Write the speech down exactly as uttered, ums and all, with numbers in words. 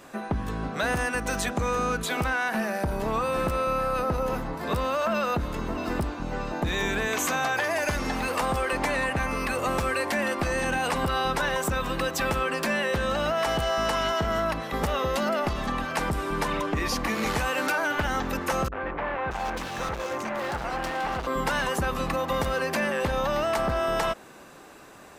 मैंने तुझको चुना है ओ, ओ, तेरे सारे रंग ओढ़ के ढंग ओढ़ के तेरा हुआ मैं सबको छोड़ के ओ, ओ, इश्क नहीं करना नाप तो मैं सबको बोल के